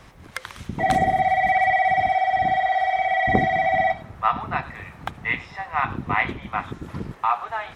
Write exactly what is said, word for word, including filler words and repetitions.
まもなく列車が参ります。危ない